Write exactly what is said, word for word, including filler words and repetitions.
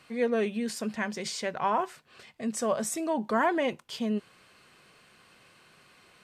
regular use, sometimes they shed off. And so a single garment can